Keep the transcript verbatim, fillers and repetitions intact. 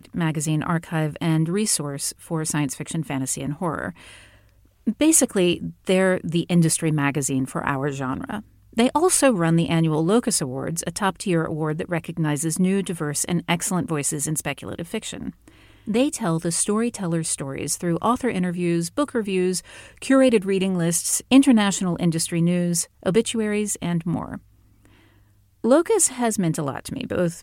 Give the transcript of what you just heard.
magazine archive and resource for science fiction, fantasy, and horror. Basically, they're the industry magazine for our genre. They also run the annual Locus Awards, a top-tier award that recognizes new, diverse, and excellent voices in speculative fiction. They tell the storyteller's stories through author interviews, book reviews, curated reading lists, international industry news, obituaries, and more. Locus has meant a lot to me, both